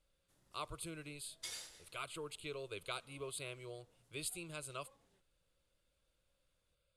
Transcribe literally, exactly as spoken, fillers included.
opportunities. They've got George Kittle. They've got Deebo Samuel. This team has enough